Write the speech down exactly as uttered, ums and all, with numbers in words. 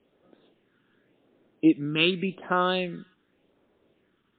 it may be time